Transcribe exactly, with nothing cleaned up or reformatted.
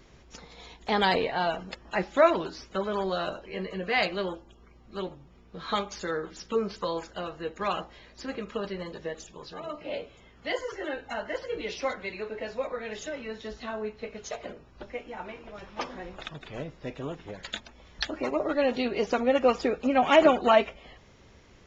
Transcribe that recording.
And I uh, I froze the little uh, in in a bag little little hunks or spoonfuls of the broth so we can put it into vegetables. Or okay, this is gonna uh, this is gonna be a short video because what we're gonna show you is just how we pick a chicken. Okay, yeah, maybe you want to come ready. Okay, take a look here. Okay, what we're gonna do is I'm gonna go through. You know, I don't like